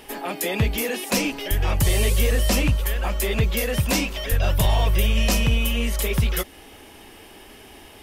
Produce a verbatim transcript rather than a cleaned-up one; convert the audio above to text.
I'm finna get a sneak, I'm finna get a sneak, I'm finna get a sneak of all these Casey girls.